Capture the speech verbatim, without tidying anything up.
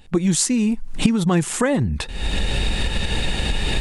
But you see, he was my friend.